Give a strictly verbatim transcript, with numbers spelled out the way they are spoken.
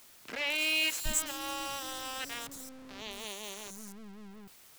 Praise the Lord.